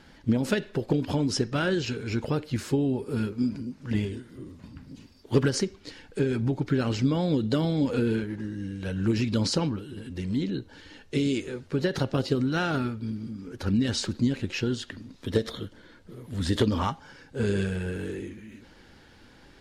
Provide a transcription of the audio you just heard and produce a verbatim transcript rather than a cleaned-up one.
Mais en fait, pour comprendre ces pages, je crois qu'il faut euh, les replacer euh, beaucoup plus largement dans euh, la logique d'ensemble d'Émile, et euh, peut-être à partir de là, euh, être amené à soutenir quelque chose que peut-être euh, vous étonnera. Euh,